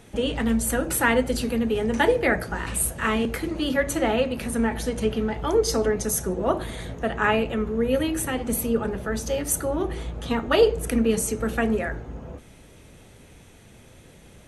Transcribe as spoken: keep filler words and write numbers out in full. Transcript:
And I'm so excited that you're going to be in the Buddy Bear class. I couldn't be here today because I'm actually taking my own children to school, but I am really excited to see you on the first day of school. Can't wait. It's going to be a super fun year.